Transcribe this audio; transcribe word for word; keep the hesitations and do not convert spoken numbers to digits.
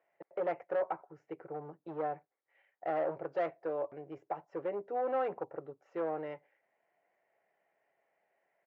Electro Acoustic Room Here. È un progetto di Spazio ventuno in coproduzione